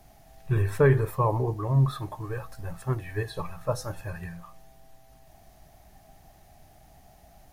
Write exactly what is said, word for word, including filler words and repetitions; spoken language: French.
Les feuilles de forme oblongue sont couvertes d'un fin duvet sur la face inférieure.